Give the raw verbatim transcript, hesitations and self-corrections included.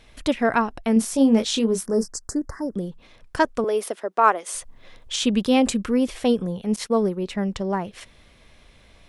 lifted her up, and seeing that she was laced too tightly, cut the lace of her bodice. She began to breathe faintly and slowly returned to life.